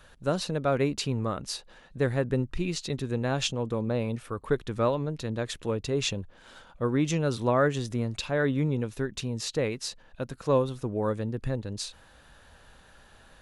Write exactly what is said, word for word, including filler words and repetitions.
Thus, in about eighteen months, there had been pieced into the national domain for quick development and exploitation a region as large as the entire Union of thirteen states at the close of the War of Independence.